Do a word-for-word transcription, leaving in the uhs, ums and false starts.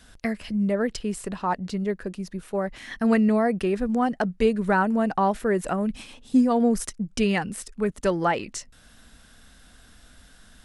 Eric had never tasted hot ginger cookies before, and when Nora gave him one, a big round one all for his own, he almost danced with delight.